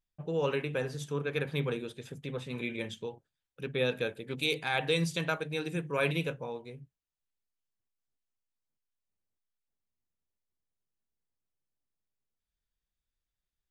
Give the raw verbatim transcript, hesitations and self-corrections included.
आपको ऑलरेडी पहले से स्टोर करके रखनी पड़ेगी उसके फिफ्टी परसेंट इंग्रेडिएंट्स को प्रिपेयर करके, क्योंकि एट द इंस्टेंट आप इतनी जल्दी फिर प्रोवाइड नहीं कर पाओगे।